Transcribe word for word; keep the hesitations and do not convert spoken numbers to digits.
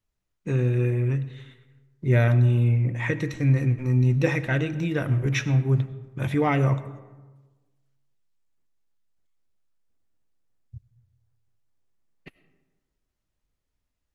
آه، يعني حتة إن إن إن يضحك عليك دي لا، ما بقتش موجودة. بقى في وعي أكتر.